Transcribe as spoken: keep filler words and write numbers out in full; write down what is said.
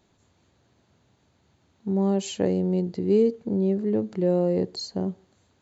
маша и медведь не влюбляются